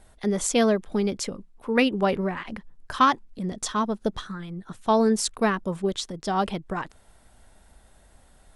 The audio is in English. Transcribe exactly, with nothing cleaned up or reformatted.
and the sailor pointed to a great white rag, caught in the top of the pine, a fallen scrap of which the dog had brought.